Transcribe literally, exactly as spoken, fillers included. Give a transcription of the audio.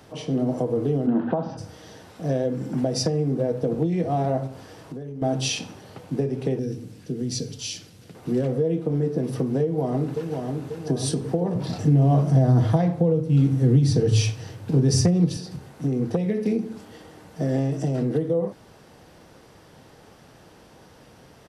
Of a Lebanon Trust uh, by saying that uh, we are very much dedicated to research. We are very committed from day one, day one to support you know, uh, high-quality research with the same integrity uh, and rigor.